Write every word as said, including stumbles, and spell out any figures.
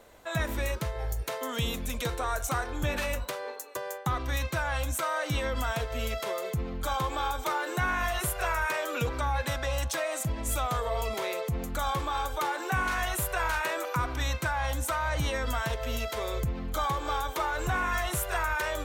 Left it, rethink your thoughts, admit it. Happy times are here, my people. Come have a nice time. Look all the beaches surround we. Come have a nice time. Happy times are here, my people. Come have a nice time.